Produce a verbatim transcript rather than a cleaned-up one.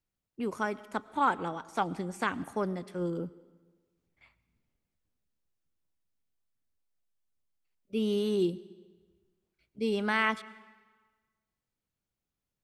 อยู่คอยซัพพอร์ตเราอะสองถึงสามคนนะเธอดีดีมาก